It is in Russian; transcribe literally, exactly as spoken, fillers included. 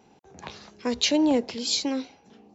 а че не отлично